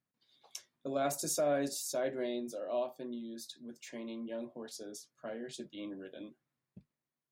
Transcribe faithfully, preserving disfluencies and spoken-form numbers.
Elasticized side reins are often used with training young horses prior to being ridden.